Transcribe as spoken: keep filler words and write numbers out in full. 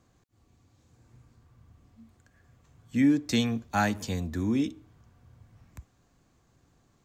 You think I can do it?